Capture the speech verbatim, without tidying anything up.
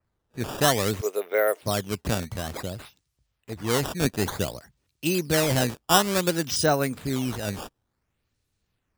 to sellers with a verified return process if you're a snooker seller. eBay has unlimited selling fees and